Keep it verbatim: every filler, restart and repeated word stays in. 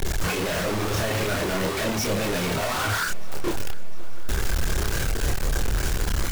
Ahí ya todo el mundo sabe que en Latinoamérica ni siempre nadie trabaja.